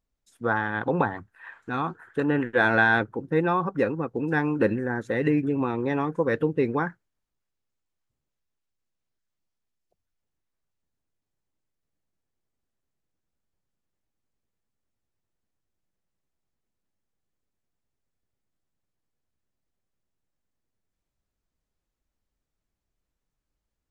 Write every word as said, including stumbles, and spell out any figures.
và bóng bàn đó, cho nên là là cũng thấy nó hấp dẫn và cũng đang định là sẽ đi, nhưng mà nghe nói có vẻ tốn tiền quá.